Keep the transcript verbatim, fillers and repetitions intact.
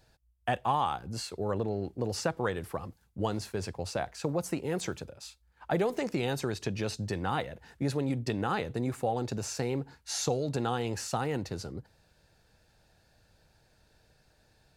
at odds or a little, little separated from one's physical sex. So what's the answer to this? I don't think the answer is to just deny it, because when you deny it, then you fall into the same soul-denying scientism